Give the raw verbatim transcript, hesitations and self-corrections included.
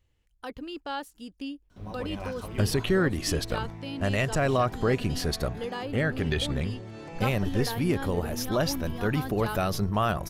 अठमीं पास कीती, बड़ी दोस्ती, a security system, an anti-lock braking system, air conditioning, and this vehicle has less than thirty-four thousand miles.